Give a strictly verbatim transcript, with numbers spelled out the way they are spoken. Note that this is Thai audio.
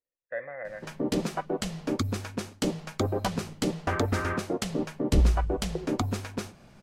ไกลมากเลยนะ